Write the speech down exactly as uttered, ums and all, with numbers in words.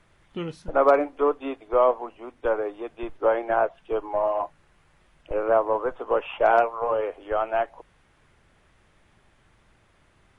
درسته. بنابراین دو دیدگاه وجود داره. یه دیدگاه این هست که ما روابط با شرق رو احیا نکنیم